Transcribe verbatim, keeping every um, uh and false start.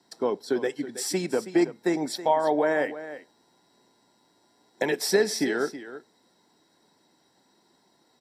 scope so that you can see the big things far away. And it says here,